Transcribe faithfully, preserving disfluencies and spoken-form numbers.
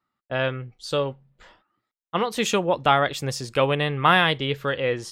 Um, so I'm not too sure what direction this is going in. My idea for it is